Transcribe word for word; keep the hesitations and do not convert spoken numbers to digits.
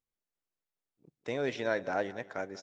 Tem originalidade, né, cara? Eles